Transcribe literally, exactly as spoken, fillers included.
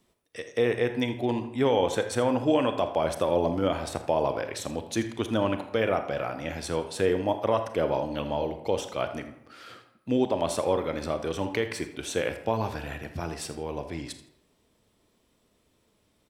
Et, et niin kun, joo, se, se on huonotapaista olla myöhässä palaverissa, mutta sitten kun ne on niin peräperä, niin eihän se, ole, se ei ole ratkeava ongelma ollut koskaan. Et niin, muutamassa organisaatiossa on keksitty se, että palavereiden välissä voi olla viisi